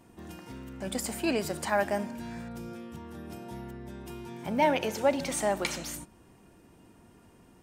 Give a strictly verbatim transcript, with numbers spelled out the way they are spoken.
So just a few leaves of tarragon. And there it is, ready to serve with some